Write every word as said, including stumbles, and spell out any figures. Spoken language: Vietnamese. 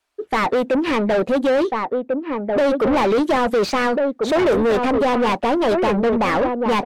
và uy tín hàng đầu thế giới. Và uy tín hàng đầu Đây cũng là lý do vì sao số lượng người tham gia nhà cái ngày càng đông đảo. Nhà